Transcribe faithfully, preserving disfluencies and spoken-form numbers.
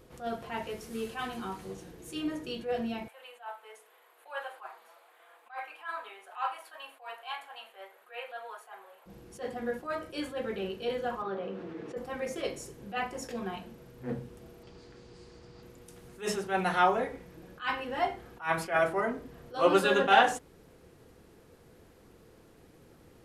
upload packet to the accounting office, same as Deidre in the activities office for the forms. Mark your calendars, August twenty-fourth and twenty-fifth, grade level assembly. September fourth is Labor Day, it is a holiday. September sixth, back to school night. This has been The Howler. I'm Yvette. I'm Skylar Ford. Lobos are the best.